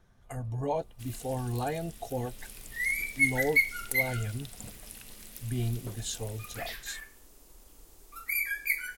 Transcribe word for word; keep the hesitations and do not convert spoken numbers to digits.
are brought before Lion Court, Lord Lion being the sole judge.